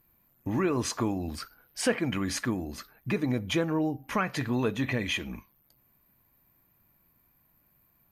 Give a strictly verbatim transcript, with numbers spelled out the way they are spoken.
Real schools, secondary schools, giving a general, practical education.